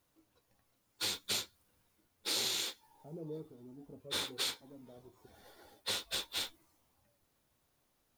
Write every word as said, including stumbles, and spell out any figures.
انا موافق، انا بكره فعلا بروح حاجه بعد الصبح.